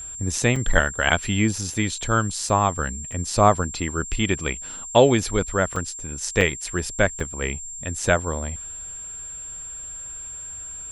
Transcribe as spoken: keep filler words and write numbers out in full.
In the same paragraph, he uses these terms sovereign and sovereignty repeatedly, always with reference to the states, respectively and severally.